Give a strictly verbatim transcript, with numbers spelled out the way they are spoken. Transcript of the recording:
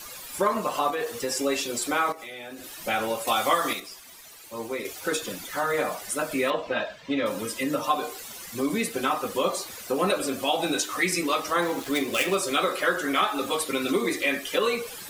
From The Hobbit, Desolation of Smaug, and Battle of Five Armies. Oh wait, Christian, Tauriel, is that the elf that, you know, was in the Hobbit movies but not the books? The one that was involved in this crazy love triangle between Legolas, another character not in the books but in the movies, and Killy,